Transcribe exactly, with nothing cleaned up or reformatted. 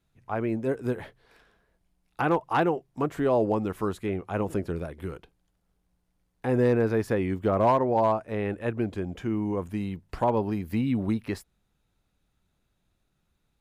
I mean, they're they're. I don't. I don't. Montreal won their first game. I don't think they're that good. And then, as I say, you've got Ottawa and Edmonton, two of the probably the weakest